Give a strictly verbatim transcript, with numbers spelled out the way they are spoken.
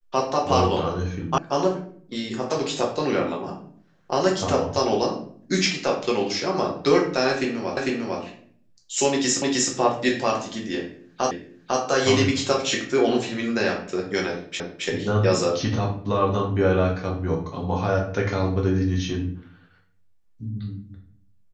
Hatta Dört pardon. tane film. Ana e, hatta bu kitaptan uyarlama. Ana Tamam. kitaptan olan üç kitaptan oluşuyor ama dört tane filmi var. Filmi var. Son ikisi, son ikisi part bir part iki diye. Hat- Hatta yeni bir Tamam. kitap çıktı. Onun filmini de yaptı yönetmen şey İnan yazar. kitaplardan bir alakam yok ama hayatta kalma dediğin için